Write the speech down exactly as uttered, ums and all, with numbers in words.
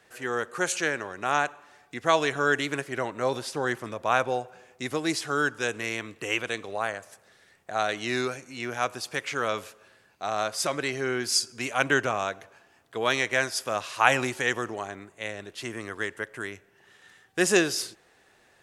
If you're a Christian or not, you probably heard, even if you don't know the story from the Bible, you've at least heard the name David and Goliath. Uh, you you have this picture of uh, somebody who's the underdog going against the highly favored one and achieving a great victory. This is